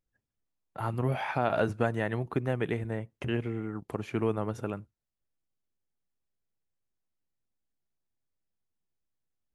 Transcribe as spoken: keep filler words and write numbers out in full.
هنروح اسبانيا، يعني ممكن نعمل ايه هناك غير برشلونة مثلا؟